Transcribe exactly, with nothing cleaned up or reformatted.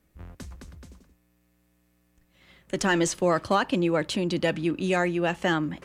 The time is four o'clock and you are tuned to W E R U F M,